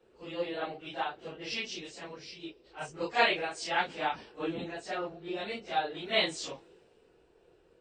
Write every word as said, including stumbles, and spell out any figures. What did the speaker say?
corridoio della mobilità Tor de' Cecchi, che siamo riusciti a sbloccare grazie anche a, voglio ringraziarlo pubblicamente, all'immenso